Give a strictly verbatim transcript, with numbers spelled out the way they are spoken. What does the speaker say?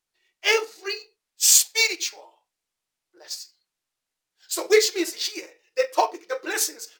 Every spiritual blessing. So which means here, the topic, the blessings